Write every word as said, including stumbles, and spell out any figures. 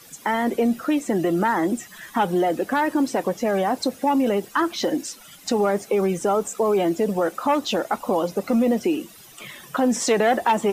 and increasing demand have led the CARICOM Secretariat to formulate actions towards a results-oriented work culture across the community. Considered as a